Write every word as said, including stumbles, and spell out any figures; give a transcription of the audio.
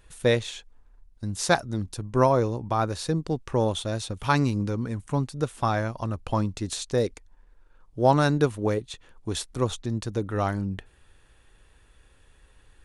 fish and set them to broil by the simple process of hanging them in front of the fire on a pointed stick, one end of which was thrust into the ground.